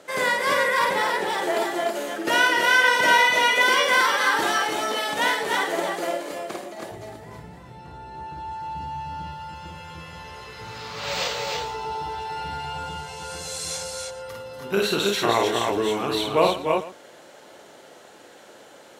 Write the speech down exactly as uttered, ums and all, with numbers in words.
This is Charles Ruinas. Well, well.